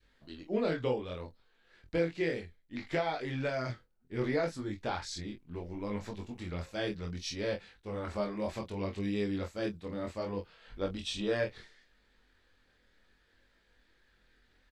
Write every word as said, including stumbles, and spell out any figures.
Una è il dollaro, perché il, ca- il, il rialzo dei tassi lo, lo hanno fatto tutti, la Fed, la B C E, tornerà a farlo, lo ha fatto l'altro ieri la Fed, tornerà a farlo la B C E.